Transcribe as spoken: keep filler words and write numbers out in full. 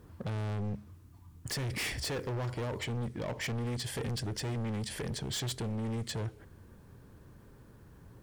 um, take take the wacky option. The option. You need to fit into the team. You need to fit into the system. You need to